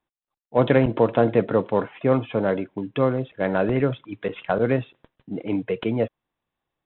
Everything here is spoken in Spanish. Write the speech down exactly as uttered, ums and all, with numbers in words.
Otra importante proporción son agricultores, ganaderos y pescadores en pequeña escala.